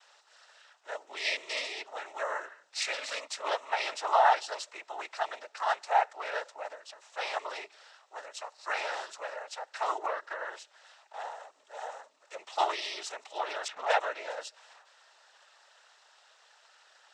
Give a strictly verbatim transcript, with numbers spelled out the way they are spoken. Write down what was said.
that we need when we're choosing to evangelize those people we come into contact with, whether it's our family, whether it's our friends, whether it's our co-workers, um, uh, employees, employers, whoever it is.